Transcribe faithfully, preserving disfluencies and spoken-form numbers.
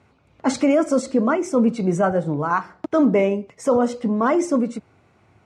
As crianças que mais são vitimizadas no lar também são as que mais são vitimizadas